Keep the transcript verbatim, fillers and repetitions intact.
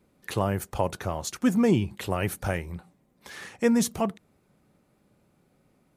Clive Podcast with me, Clive Payne. In this podcast,